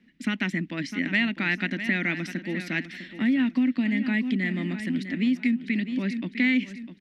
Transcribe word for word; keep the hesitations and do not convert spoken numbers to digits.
satasen pois siitä velkaa ja katsot seuraavassa kuussa, että ajaa korkoinen kaikkineen, mä oon maksanut sitä viisikymmentä nyt pois, okei. Okay.